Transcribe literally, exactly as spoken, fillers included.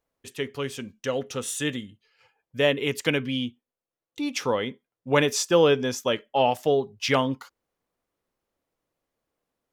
take place in Delta City, then it's going to be Detroit when it's still in this like awful junk